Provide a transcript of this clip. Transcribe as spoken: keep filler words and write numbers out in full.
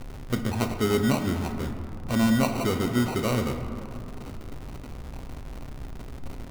But perhaps they would not do nothing, and I'm not sure they do it either.